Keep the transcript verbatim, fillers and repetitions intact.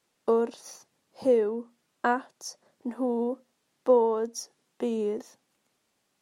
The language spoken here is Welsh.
wrth, hyw, at, nhw, bod, bydd